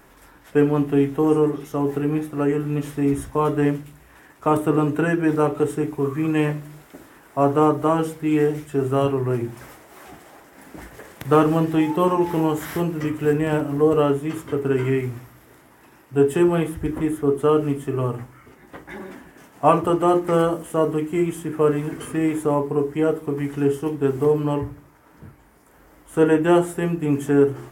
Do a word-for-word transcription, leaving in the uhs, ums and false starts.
pe Mântuitorul, s-au trimis la el niște iscoade ca să-l întrebe dacă se cuvine a da dajdie cezarului. Dar Mântuitorul, cunoscând viclenia lor, a zis către ei: de ce mă ispitiți, fățarnicilor? Altădată saducheii și fariseii s-au apropiat cu vicleșug de Domnul să le dea semn din cer.